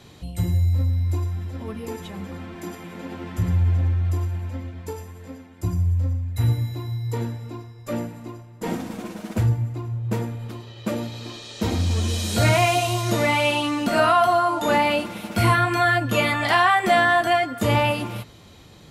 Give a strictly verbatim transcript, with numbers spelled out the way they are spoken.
Audio Jungle.